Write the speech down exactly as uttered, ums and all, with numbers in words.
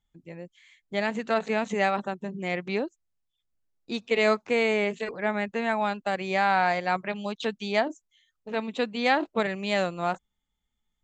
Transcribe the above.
¿entiendes? Ya en la situación sí da bastantes nervios y creo que seguramente me aguantaría el hambre muchos días, o sea, muchos días por el miedo, ¿no?